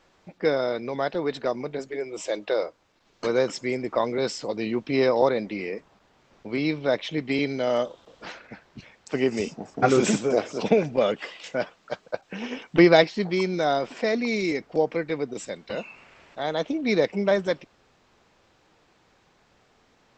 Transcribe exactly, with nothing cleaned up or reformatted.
uh, no matter which government has been in the center, whether it's been the Congress or the U P A or N D A, we've actually been, uh, forgive me, this is uh, homework. We've actually been uh, fairly cooperative with the center. And I think we recognize that